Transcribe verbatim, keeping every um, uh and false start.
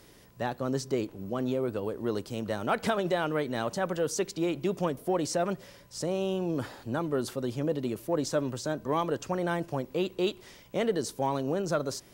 Back on this date one year ago, it really came down. Not coming down right now. Temperature of sixty-eight, dew point forty-seven. Same numbers for the humidity of forty-seven percent. Barometer twenty-nine point eight eight, and it is falling. Winds out of the